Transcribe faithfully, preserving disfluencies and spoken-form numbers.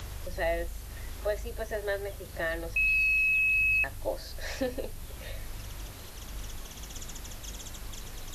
O sea, es, pues sí, pues es más mexicano. Tacos.